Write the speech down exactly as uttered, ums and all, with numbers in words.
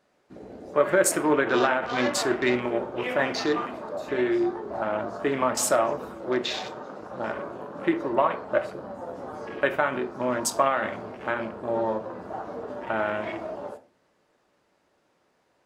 Well, first of all, it allowed me to be more authentic, to uh, be myself, which uh, people liked better. They found it more inspiring and more uh,